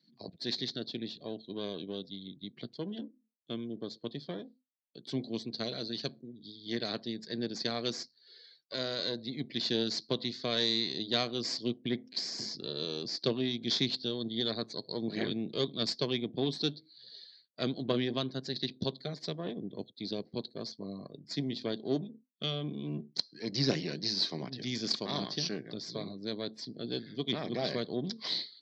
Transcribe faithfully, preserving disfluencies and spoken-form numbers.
Hauptsächlich natürlich auch über über die die Plattform hier, ähm, über Spotify, äh, zum großen Teil. Also, ich habe jeder hatte jetzt Ende des Jahres, äh, die übliche Spotify-Jahresrückblicks äh, Story-Geschichte und jeder hat's auch irgendwo Okay. in irgend 'ner Story gepostet. Ähm, und bei mir waren tatsächlich Podcasts dabei und auch dieser Podcast war ziemlich weit oben. Ähm Äh, dieser hier, dieses Format hier? dieses Ah, Format hier, schön, ja. das Mhm. war sehr weit z also, wirklich Ah, wirklich geil. weit oben.